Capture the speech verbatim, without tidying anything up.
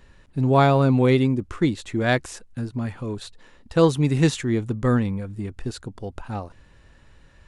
And while I'm waiting, the priest who acts as my host tells me the history of the burning of the episcopal palace.